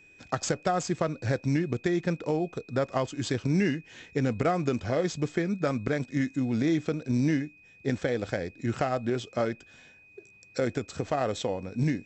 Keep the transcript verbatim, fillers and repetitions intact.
Acceptatie van het nu betekent ook dat als u zich nu in een brandend huis bevindt, dan brengt u uw leven nu in veiligheid. U gaat dus uit, uit het gevarenzone, nu.